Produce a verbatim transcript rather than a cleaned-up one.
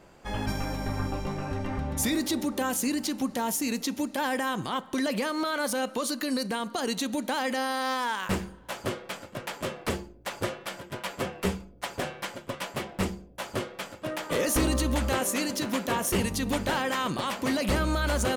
சிரிச்சு புட்டா சிரிச்சு புட்டா சிரிச்சு புட்டாடா மாப்பிள்ள என் மனச பொசுக்குன்னு தான் பறிச்சு புட்டாடா. சிரிச்சு புட்டா சிரிச்சு புட்டா சிரிச்சு புட்டாடா மாப்பிள்ள என் மனச